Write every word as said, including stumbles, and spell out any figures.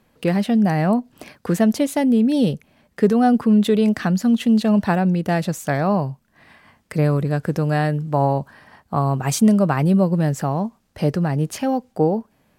하셨나요? 구삼칠사 님이 그동안 굶주린 감성충전 바랍니다 하셨어요. 그래요. 우리가 그동안 뭐 어, 맛있는 거 많이 먹으면서 배도 많이 채웠고